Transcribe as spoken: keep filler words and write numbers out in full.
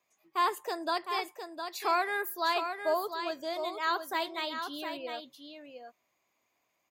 has conducted, has conducted charter flights both flight within both and outside within Nigeria. outside Nigeria.